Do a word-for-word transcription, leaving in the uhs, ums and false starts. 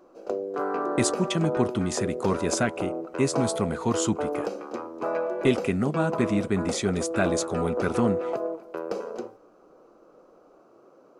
Escúchame por tu misericordia, Saque, es nuestro mejor súplica. El que no va a pedir bendiciones tales como el perdón,